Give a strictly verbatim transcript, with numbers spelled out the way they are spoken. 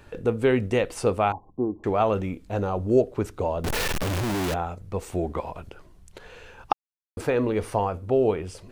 the very depths of our spirituality and our walk with God and who we are before God. I'm a family of five boys.